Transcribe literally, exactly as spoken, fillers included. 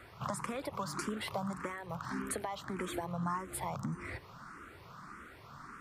Das Kältebus-Team spendet Wärme, zum Beispiel durch warme Mahlzeiten.